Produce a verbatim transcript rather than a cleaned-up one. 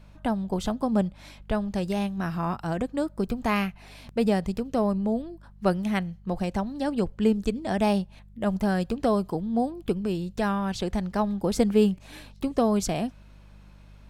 trong cuộc sống của mình trong thời gian mà họ ở đất nước của chúng ta. Bây giờ thì chúng tôi muốn vận hành một hệ thống giáo dục liêm chính ở đây. Đồng thời chúng tôi cũng muốn chuẩn bị cho sự thành công của sinh viên. Chúng tôi sẽ